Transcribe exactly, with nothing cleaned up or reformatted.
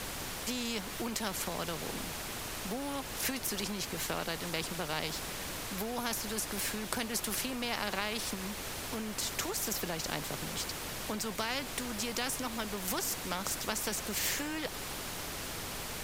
die Unterforderung. Wo fühlst du dich nicht gefördert, in welchem Bereich? Wo hast du das Gefühl, könntest du viel mehr erreichen und tust es vielleicht einfach nicht? Und sobald du dir das nochmal bewusst machst, was das Gefühl